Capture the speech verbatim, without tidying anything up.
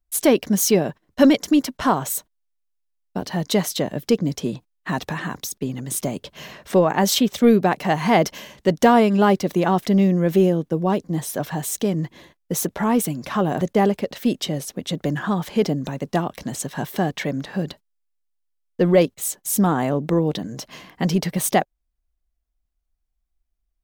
"Steak, monsieur, permit me to pass." But her gesture of dignity had perhaps been a mistake, for as she threw back her head, the dying light of the afternoon revealed the whiteness of her skin, the surprising colour of the delicate features which had been half hidden by the darkness of her fur-trimmed hood. The rake's smile broadened, and he took a step